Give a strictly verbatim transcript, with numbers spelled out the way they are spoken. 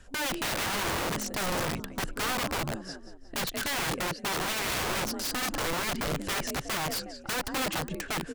We are this day with God above us, as truly as the Lord asks something with him face to face. I told you the truth.